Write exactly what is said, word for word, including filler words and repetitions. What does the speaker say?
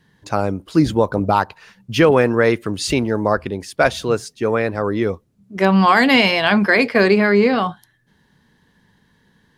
Time. Please welcome back Joanne Ray from Senior Marketing Specialist. Joanne, how are you? Good morning. I'm great, Cody. How are you?